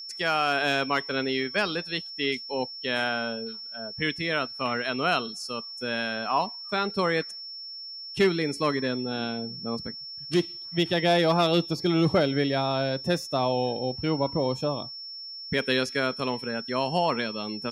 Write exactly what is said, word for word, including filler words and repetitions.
eh, marknaden är ju väldigt viktig och eh, prioriterad för N H L. Så att, eh, ja, Fantorget, kul inslag i den, eh, den aspekten. Vil- vilka grejer här ute skulle du själv vilja testa och, och prova på att köra? Peter, jag ska tala om för dig att jag har redan testat